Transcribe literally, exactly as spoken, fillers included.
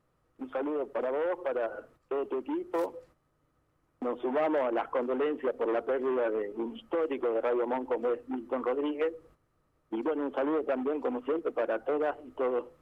Un saludo para vos, para todo tu equipo. Nos sumamos a las condolencias por la pérdida de un histórico de Radio Monk como es Milton Rodríguez. Y bueno, un saludo también, como siempre, para todas y todos